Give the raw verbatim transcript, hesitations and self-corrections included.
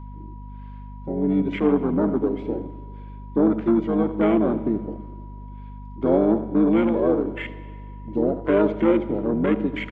And we need to sort of remember those things. Don't accuse or look down on people. Don't belittle others. Don't pass judgment or make excuses.